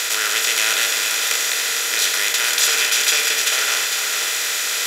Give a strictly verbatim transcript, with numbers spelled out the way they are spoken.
where everything at it is a great time. So did you take the entire night?